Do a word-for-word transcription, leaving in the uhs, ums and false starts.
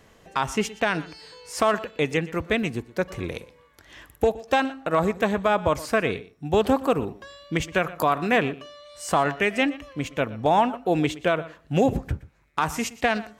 आसिस्टांट Salt agent रूपे नियुक्त थिले। पोक्तान रहित हेबा वर्षरे बोध करू mister kernel Salt agent, mister bond और मिस्टर मुफ्ट आसिस्टांट